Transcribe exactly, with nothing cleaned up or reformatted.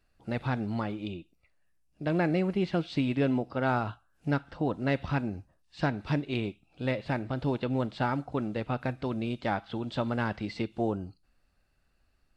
ในพันใหม่อีกดังนั้นในวันที่ยี่สิบสี่เดือนมกรานักโทษในพันสั่นพันเอกและสั่นพันโทจำนวนสามคนได้พากันตูนหนีจากศูนย์สัมมนาที่เซปูน